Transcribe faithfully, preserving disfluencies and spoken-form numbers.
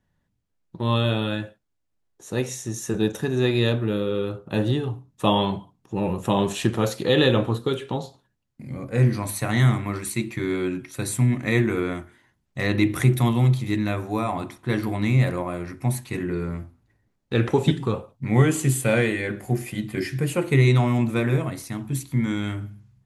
Ouais, ouais. C'est vrai que c'est- ça doit être très désagréable euh, à vivre. Enfin, pour- enfin, je sais pas ce qu'elle, elle en pense quoi, tu penses? Euh, Elle, j'en sais rien. Moi, je sais que de toute façon, elle, euh, elle a des prétendants qui viennent la voir euh, toute la journée. Alors, euh, je pense qu'elle, euh, Elle profite, quoi. ouais, c'est ça, et elle profite. Je suis pas sûr qu'elle ait énormément de valeur, et c'est un peu ce qui me,